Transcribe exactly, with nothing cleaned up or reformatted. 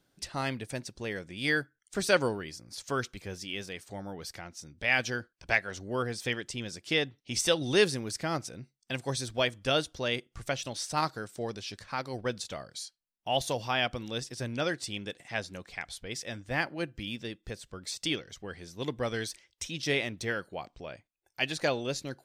Time Defensive Player of the Year for several reasons. First, because he is a former Wisconsin Badger. The Packers were his favorite team as a kid. He still lives in Wisconsin. And of course, his wife does play professional soccer for the Chicago Red Stars. Also high up on the list is another team that has no cap space, and that would be the Pittsburgh Steelers, where his little brothers T J and Derek Watt play. I just got a listener